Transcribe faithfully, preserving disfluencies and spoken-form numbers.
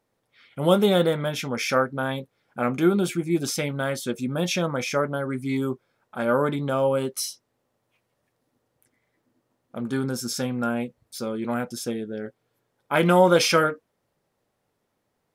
And one thing I didn't mention was Shark Night. And I'm doing this review the same night, so if you mention on my Shark Night review, I already know it. I'm doing this the same night, so you don't have to say it there. I know that Shark...